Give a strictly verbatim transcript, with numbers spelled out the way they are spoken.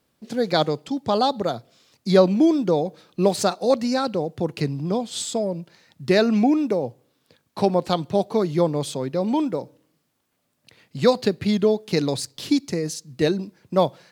entregado tu palabra, y el mundo los ha odiado porque no son del mundo, como tampoco yo no soy del mundo. Yo te pido que los quites del... No,